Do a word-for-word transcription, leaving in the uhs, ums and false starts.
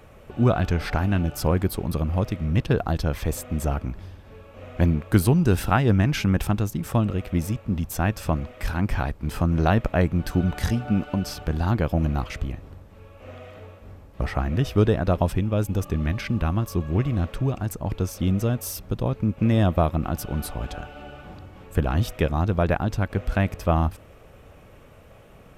uralte steinerne Zeuge zu unseren heutigen Mittelalterfesten sagen. Wenn gesunde, freie Menschen mit fantasievollen Requisiten die Zeit von Krankheiten, von Leibeigentum, Kriegen und Belagerungen nachspielen. Wahrscheinlich würde er darauf hinweisen, dass den Menschen damals sowohl die Natur als auch das Jenseits bedeutend näher waren als uns heute. Vielleicht gerade, weil der Alltag geprägt war